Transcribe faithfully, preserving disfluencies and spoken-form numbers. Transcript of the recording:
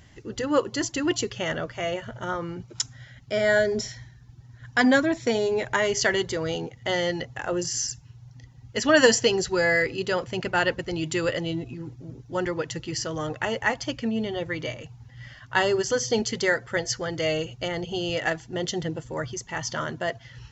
do what, just do what you can, okay? Um, and another thing I started doing, and I was, it's one of those things where you don't think about it, but then you do it, and then you wonder what took you so long. I, I take communion every day. I was listening to Derek Prince one day, and he, I've mentioned him before, he's passed on, but